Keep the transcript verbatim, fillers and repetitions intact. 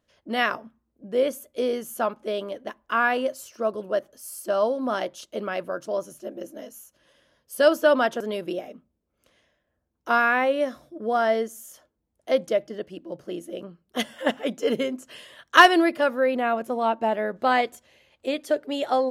Now, this is something that I struggled with so much in my virtual assistant business. So, so much as a new V A. I was addicted to people pleasing. I didn't. I'm in recovery now. It's a lot better, but it took me a